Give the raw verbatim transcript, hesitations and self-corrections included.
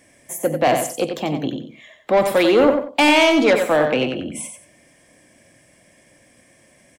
the best it can be, both for you and your fur babies.